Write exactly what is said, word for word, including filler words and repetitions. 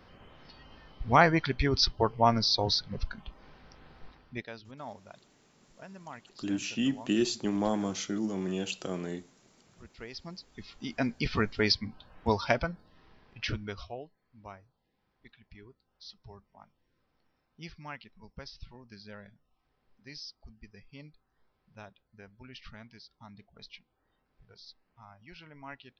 Why weekly pivot support one is so significant? Because we know that when the market Включи песню «Мама шила мне штаны». Retracement, if and if retracement will happen, it should be held by weekly pivot support one. If market will pass through this area, this could be the hint that the bullish trend is under question, because uh, usually market